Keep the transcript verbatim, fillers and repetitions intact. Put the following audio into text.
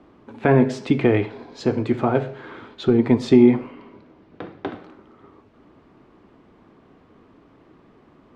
Fenix T K seventy-five. So you can see